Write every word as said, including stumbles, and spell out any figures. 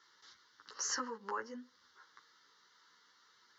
свободен